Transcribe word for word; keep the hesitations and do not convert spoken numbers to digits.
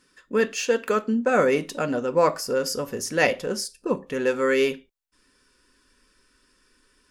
which had gotten buried under the boxes of his latest book delivery.